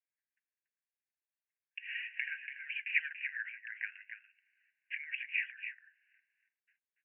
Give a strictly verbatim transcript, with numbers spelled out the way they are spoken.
More secure. More secure. More secure.